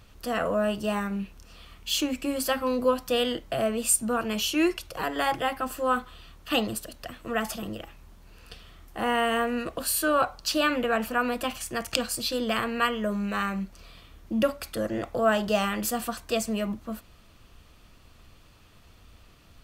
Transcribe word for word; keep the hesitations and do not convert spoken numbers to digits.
og eh, sykehuset kan gå til eh, hvis barnet er sykt, eller de kan få pengestøtte om de trenger det. Um, og så kommer det vel frem i teksten et klasseskille mellom um, doktoren og uh, disse fattige som jobber på